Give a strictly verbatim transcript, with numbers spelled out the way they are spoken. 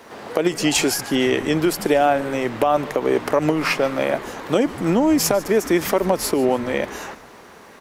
политические, индустриальные, банковые, промышленные, ну и, ну и соответственно, информационные.